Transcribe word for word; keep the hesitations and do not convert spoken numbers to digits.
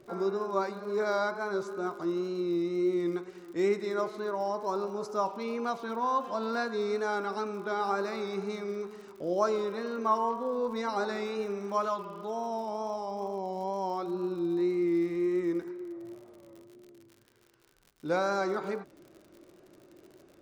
نعبد وإياك نستعين اهدنا الصراط المستقيم صراط الذين أنعمت عليهم غير المغضوب عليهم ولا الضالين لا يحب